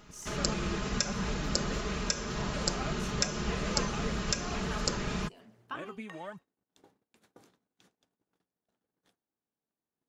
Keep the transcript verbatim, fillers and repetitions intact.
It'll be warm.